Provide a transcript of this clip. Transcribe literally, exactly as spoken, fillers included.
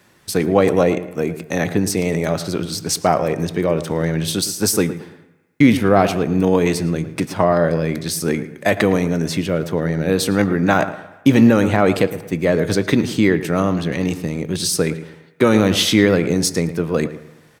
It's like white light, like, and I couldn't see anything else because it was just the spotlight in this big auditorium, and just just this like huge barrage of like noise and like guitar, like just like echoing on this huge auditorium. And I just remember not even knowing how he kept it together because I couldn't hear drums or anything. It was just like going on sheer like instinct of like